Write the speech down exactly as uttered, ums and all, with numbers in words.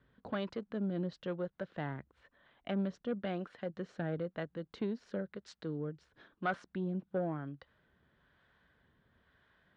acquainted the minister with the facts, and Mister Banks had decided that the two circuit stewards must be informed.